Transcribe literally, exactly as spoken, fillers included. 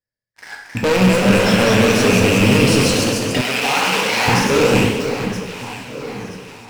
Both